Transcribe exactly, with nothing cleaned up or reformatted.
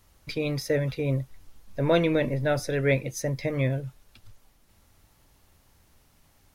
nineteen seventeen, the monument is now celebrating its centennial.